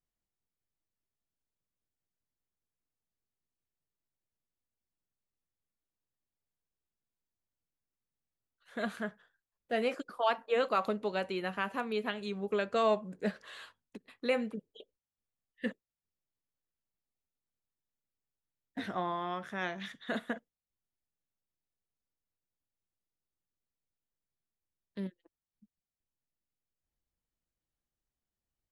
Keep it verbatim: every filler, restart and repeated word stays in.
แต่นี่คือคอร์สเยอะกว่าคนปกตินะคะถ้ามีทั้งอีบุ๊กแล้วก็เล่มจริงๆอ๋อค่ะอืม